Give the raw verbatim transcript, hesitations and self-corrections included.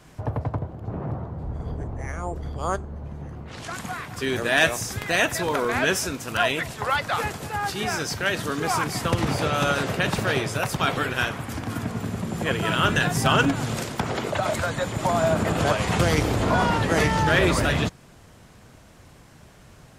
Ow, son. Dude, that's that's what we're missing tonight. Jesus Christ, we're missing Stone's uh, catchphrase. That's why we're not. We gotta get on that, son. Trace, Trace, Trace. I just.